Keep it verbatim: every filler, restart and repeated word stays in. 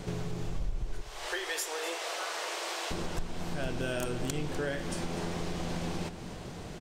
previously had uh, the incorrect